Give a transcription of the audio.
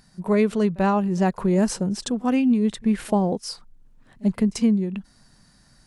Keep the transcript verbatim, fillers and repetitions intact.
gravely bowed his acquiescence to what he knew to be false, and continued,